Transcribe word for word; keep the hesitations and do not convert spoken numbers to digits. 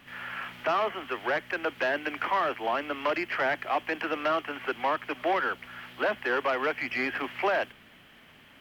Thousands of wrecked and abandoned cars line the muddy track up into the mountains that mark the border, left there by refugees who fled.